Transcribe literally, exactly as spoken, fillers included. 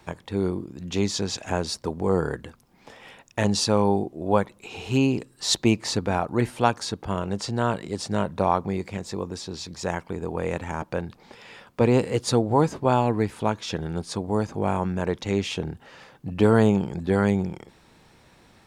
to Jesus as the Word. And so what he speaks about, reflects upon, it's not it's not dogma. You can't say, well, this is exactly the way it happened. But it, it's a worthwhile reflection, and it's a worthwhile meditation during during